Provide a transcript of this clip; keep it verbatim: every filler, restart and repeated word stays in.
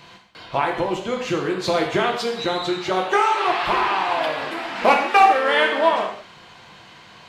High post Dukeshire, inside Johnson. Johnson shot, got a foul! Another and one!